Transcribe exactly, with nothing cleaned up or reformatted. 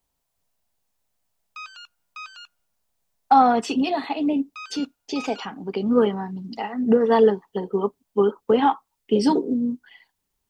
Ờ, chị nghĩ là hãy nên chia chia sẻ thẳng với cái người mà mình đã đưa ra lời lời hứa với với họ. Ví dụ